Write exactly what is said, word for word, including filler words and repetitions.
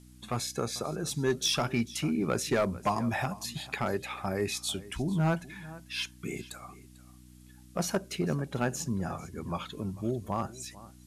was das alles mit Charité, was ja Barmherzigkeit heißt, zu tun hat, später. Was hat Teda mit dreizehn Jahren gemacht und wo war sie?